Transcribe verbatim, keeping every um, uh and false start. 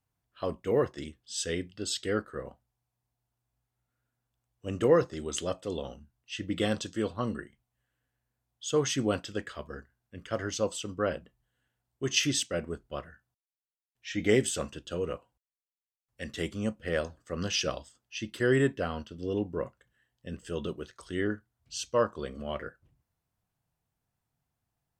How Dorothy Saved the Scarecrow. When Dorothy was left alone, she began to feel hungry. So she went to the cupboard and cut herself some bread, which she spread with butter. She gave some to Toto, and taking a pail from the shelf, she carried it down to the little brook and filled it with clear, sparkling water.